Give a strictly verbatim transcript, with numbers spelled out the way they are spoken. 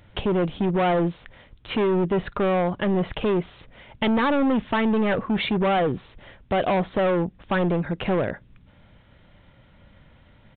dedicated he was to this girl and this case, and not only finding out who she was, but also finding her killer.